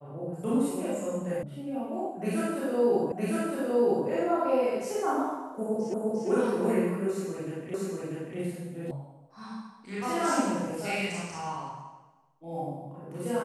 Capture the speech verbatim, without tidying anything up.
어 너무 신기했어. 근데 신기하고 리조트도 리조트도 일 박에 칠만 원? 오 이렇게 오 일 그런 식으로 일 그런 식으로 일 리조트 일 박에 칠만 원이면 되게 괜찮다. 어 무제한